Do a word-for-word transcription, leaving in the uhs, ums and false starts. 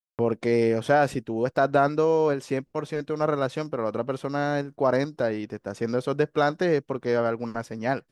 Porque, o sea, si tú estás dando el cien por ciento de una relación, pero la otra persona el cuarenta por ciento y te está haciendo esos desplantes, es porque hay alguna señal.